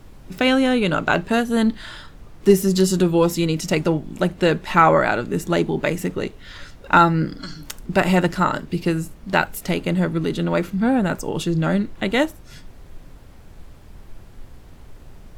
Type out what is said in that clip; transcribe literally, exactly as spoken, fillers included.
failure, you're not a bad person. This is just a divorce. You need to take the like the power out of this label, basically. Um, but Heather can't, because that's taken her religion away from her, and that's all she's known, I guess.